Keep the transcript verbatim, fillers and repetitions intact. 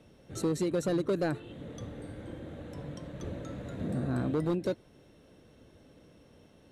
Susi ko sa likod ah. Ah, bubuntot.